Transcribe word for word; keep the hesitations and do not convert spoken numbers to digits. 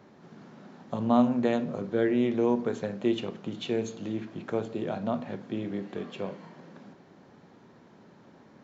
among them a very low percentage of teachers leave because they are not happy with the job